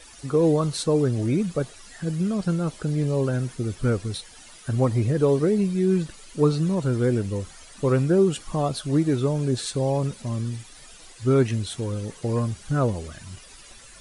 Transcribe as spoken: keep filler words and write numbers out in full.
go on sowing wheat, but had not enough communal land for the purpose, and what he had already used was not available, for in those parts wheat is only sown on virgin soil or on fallow land.